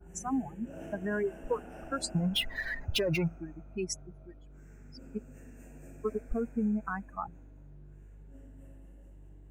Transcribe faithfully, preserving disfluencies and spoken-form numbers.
someone, a very important personage, judging by the haste with which was approaching the icon.